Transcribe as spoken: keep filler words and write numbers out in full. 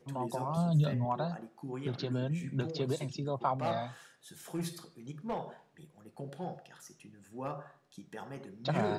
Tous Nó les hommes có sont nhựa faits ngọt pour á, aller được courir chế le biến được jupon chế et biến ceux thành qui ne siro peuvent phong pas nè. se frustrent uniquement. Mais on les comprend, car c'est une voie qui permet de Chắc mieux là